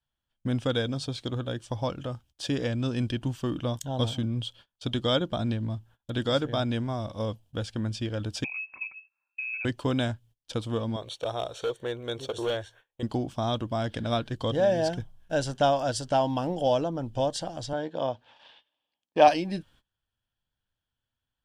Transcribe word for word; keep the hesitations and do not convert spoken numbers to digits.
Men for det andet, så skal du heller ikke forholde dig til andet, end det du føler ja, og synes. Så det gør det bare nemmere. Og det gør det bare nemmere at, hvad skal man sige, relatere. Du ikke kun er tatovør-Mons, der har self-made, men så du er en god far, og du bare er generelt et godt ja, menneske. Ja, altså der, er, altså der er jo mange roller, man påtager sig, ikke? Og jeg har egentlig